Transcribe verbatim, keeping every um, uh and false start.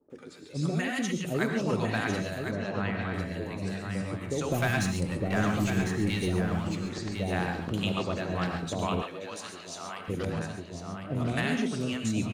Imagine if I wish to go back to that, that iron so fascinating that down here is down that came up with that line on the spot that it wasn't designed. It wasn't designed. Imagine when the M C U